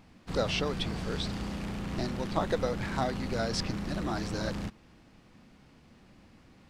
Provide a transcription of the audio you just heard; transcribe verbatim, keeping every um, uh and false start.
I'll show it to you first, and we'll talk about how you guys can minimize that